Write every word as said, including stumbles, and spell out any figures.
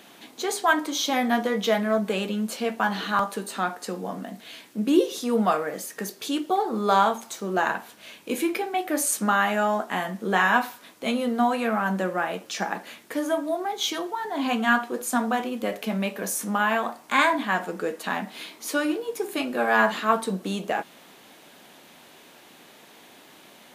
Just want to share another general dating tip on how to talk to women. Be humorous, because people love to laugh. If you can make her smile and laugh, then you know you're on the right track. Because a woman, she'll want to hang out with somebody that can make her smile and have a good time. So you need to figure out how to be that.